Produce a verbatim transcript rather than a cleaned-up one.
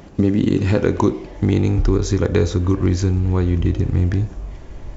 maybe it had a good meaning towards you, like there's a good reason why you did it maybe.